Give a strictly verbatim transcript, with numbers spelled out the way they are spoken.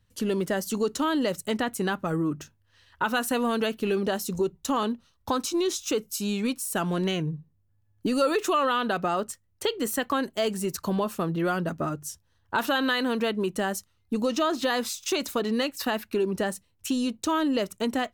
kilometers, you go turn left, enter Tinapa Road. After seven hundred kilometers, you go turn, continue straight till you reach Samonen. You go reach one roundabout, take the second exit, come out from the roundabout. After nine hundred meters, you go just drive straight for the next five kilometers till you turn left, enter